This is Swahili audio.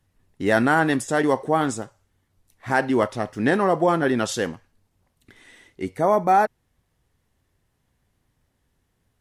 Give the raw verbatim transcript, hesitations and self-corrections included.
ya nane mstari wa kwanza hadi wa tatu. Neno la Bwana linasema, ikawa baada